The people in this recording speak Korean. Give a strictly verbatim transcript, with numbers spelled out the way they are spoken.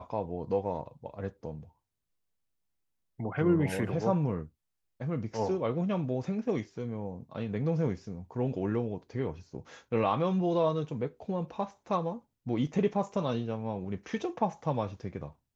아까 뭐 너가 말했던 뭐 뭐 해물믹스 그런 이런 거? 해산물, 해물 믹스 어. 말고 그냥 뭐 생새우 있으면, 아니 냉동새우 있으면 그런 거 올려 먹어도 되게 맛있어. 라면보다는 좀 매콤한 파스타 맛? 뭐 이태리 파스타는 아니지만 우리 퓨전 파스타 맛이 되게 나.